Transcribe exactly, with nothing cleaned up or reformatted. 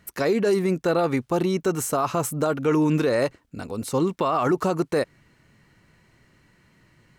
Sky diving ಥರ ವಿಪರೀತದ್ ಸಾಹಸ್ದಾಟ್ಗಳೂಂದ್ರೆ ನಂಗೊಂದ್ ಸ್ವಲ್ಪ ಅಳುಕಾಗುತ್ತೆ.